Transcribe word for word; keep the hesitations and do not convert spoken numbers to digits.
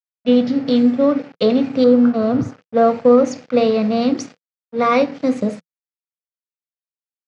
Didn't include any team names, logos, player names, likenesses.